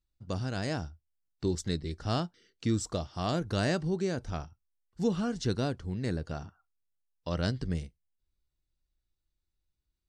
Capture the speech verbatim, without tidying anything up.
बाहर आया तो उसने देखा कि उसका हार गायब हो गया था। वो हर जगह ढूंढने लगा और अंत में